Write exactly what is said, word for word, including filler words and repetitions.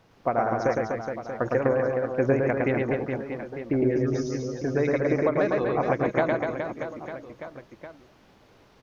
para hacer cualquier cosa, es dedicar tiempo. Y es, es dedicar tiempo a practicar.